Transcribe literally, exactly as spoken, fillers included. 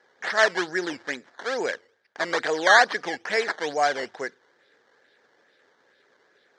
tried to really think through it and make a logical case for why they quit